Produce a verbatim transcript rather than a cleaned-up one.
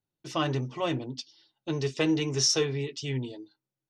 find employment, and defending the Soviet Union.